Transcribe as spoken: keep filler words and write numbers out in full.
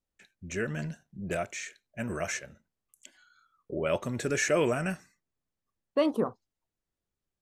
German, Dutch, and Russian. Welcome to the show, Lana. Thank you.